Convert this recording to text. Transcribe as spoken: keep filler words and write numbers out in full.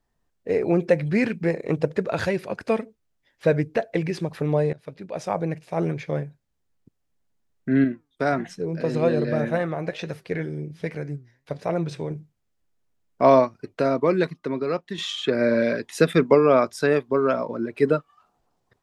إيه، وانت كبير ب... انت بتبقى خايف اكتر، فبتتقل جسمك في الميه، فبتبقى صعب انك تتعلم شويه. امم فاهم. عكس وانت ال... صغير بقى، ال... فاهم، ما عندكش تفكير الفكره دي، فبتتعلم بسهوله. اه انت بقول لك، انت ما جربتش آه، تسافر بره، تصيف بره ولا كده؟